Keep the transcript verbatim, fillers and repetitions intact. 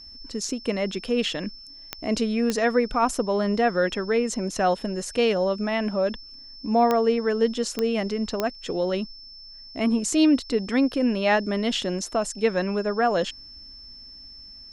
to seek an education, and to use every possible endeavor to raise himself in the scale of manhood, morally, religiously, and intellectually, and he seemed to drink in the admonitions thus given with a relish.